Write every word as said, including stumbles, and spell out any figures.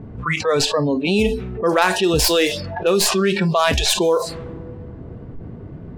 free throws from LaVine. Miraculously, those three combined to score